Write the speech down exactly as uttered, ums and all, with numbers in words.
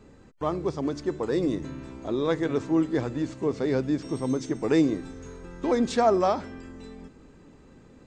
कुरान को समझ के पढ़ेंगे, अल्लाह के रसूल की हदीस को, सही हदीस को समझ के पढ़ेंगे, तो इंशाअल्लाह